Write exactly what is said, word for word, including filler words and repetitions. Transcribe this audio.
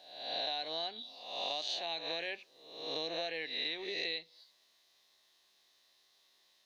দারোয়ান বাদশাহ আকবরের দরবারের ডিউটিতে